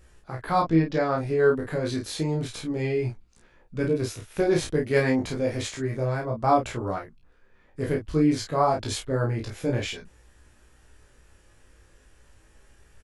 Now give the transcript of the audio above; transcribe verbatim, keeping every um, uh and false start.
I copy it down here because it seems to me that it is the fittest beginning to the history that I am about to write, if it please God to spare me to finish it.